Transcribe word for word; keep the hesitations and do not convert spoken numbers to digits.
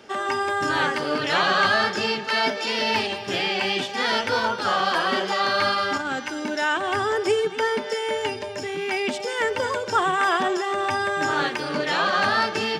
मथुराधिपते Krishna Gopala मथुराधिपते Krishna Gopala मथुराधिपते